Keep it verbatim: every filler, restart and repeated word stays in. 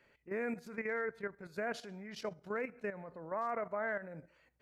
ends of the earth your possession. You shall break them with a rod of iron, and